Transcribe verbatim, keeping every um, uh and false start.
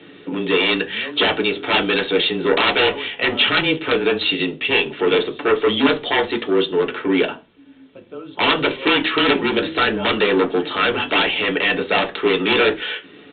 Moon Jae-in, Japanese Prime Minister Shinzo Abe, and Chinese President Xi Jinping for their support for U S policy towards North Korea. On the free trade agreement signed Monday local time by him and the South Korean leader,